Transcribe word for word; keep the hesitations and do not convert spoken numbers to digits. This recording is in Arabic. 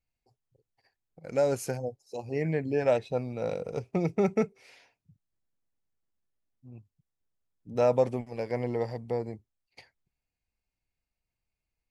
لا بس احنا صاحيين الليل عشان ده برضو من الأغاني اللي بحبها دي.